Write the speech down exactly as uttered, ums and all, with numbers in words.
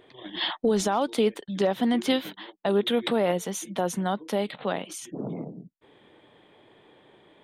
Without it, definitive erythropoiesis does not take place.